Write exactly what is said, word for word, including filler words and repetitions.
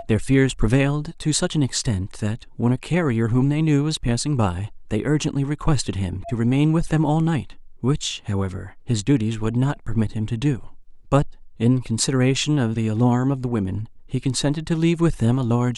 Their fears prevailed to such an extent that, when a carrier whom they knew was passing by, they urgently requested him to remain with them all night, which, however, his duties would not permit him to do. But, in consideration of the alarm of the women, he consented to leave with them a large